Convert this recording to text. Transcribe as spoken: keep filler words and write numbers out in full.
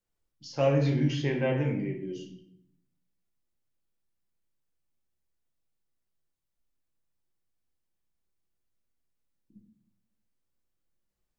Sadece büyük şehirlerde mi girebiliyorsun?